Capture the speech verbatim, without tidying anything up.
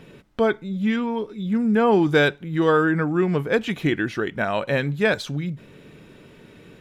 But you you know that you are in a room of educators right now, and yes, we